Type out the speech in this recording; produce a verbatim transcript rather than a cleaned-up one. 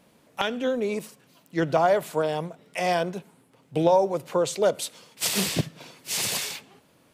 underneath your diaphragm and blow with pursed lips.